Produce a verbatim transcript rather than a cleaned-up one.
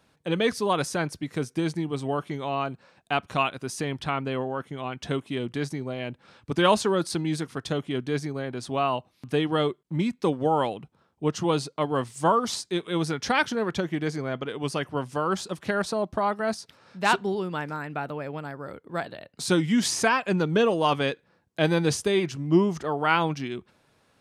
And it makes a lot of sense because Disney was working on Epcot at the same time they were working on Tokyo Disneyland. But they also wrote some music for Tokyo Disneyland as well. They wrote Meet the World, which was a reverse. It, it was an attraction over Tokyo Disneyland, but it was like reverse of Carousel of Progress. That so, blew my mind, by the way, when I wrote read it. So you sat in the middle of it, and then the stage moved around you.